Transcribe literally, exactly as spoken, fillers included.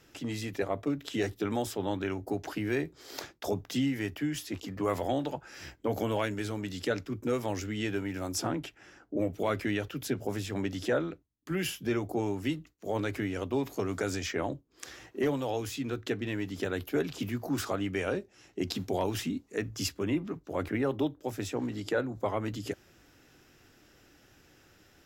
kinésithérapeutes qui actuellement sont dans des locaux privés, trop petits, vétustes et qu'ils doivent rendre. Donc on aura une maison médicale toute neuve en juillet deux mille vingt-cinq où on pourra accueillir toutes ces professions médicales, plus des locaux vides pour en accueillir d'autres le cas échéant. Et on aura aussi notre cabinet médical actuel qui du coup sera libéré et qui pourra aussi être disponible pour accueillir d'autres professions médicales ou paramédicales.